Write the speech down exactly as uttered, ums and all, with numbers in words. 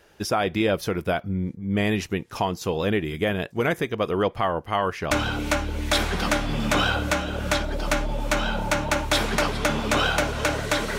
this idea of sort of that management console entity. Again, when I think about the real power of PowerShell,